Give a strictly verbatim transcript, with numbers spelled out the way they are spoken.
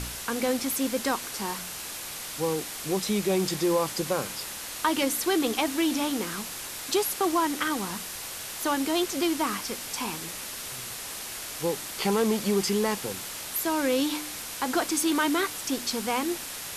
I'm going to see the doctor. Well, what are you going to do after that? I go swimming every day now, just for one hour. So I'm going to do that at ten. Well, can I meet you at eleven? Sorry, I've got to see my maths teacher then.